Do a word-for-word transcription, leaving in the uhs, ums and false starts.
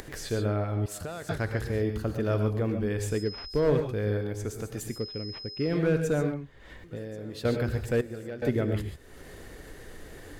של המשחק, אחר כך התחלתי לעבוד גם בסגל ספורט, אני עושה סטטיסטיקות של המשחקים בעצם, משם ככה קצת התגלגלתי גם